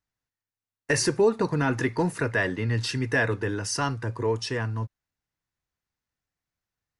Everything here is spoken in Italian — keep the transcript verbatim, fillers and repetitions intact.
È sepolto con altri confratelli nel cimitero della Santa Croce a Notre Dame.